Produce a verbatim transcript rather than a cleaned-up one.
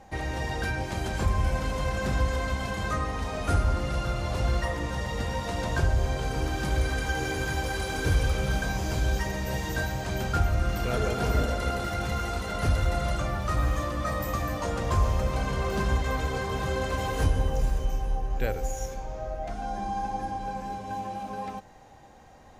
Terrace.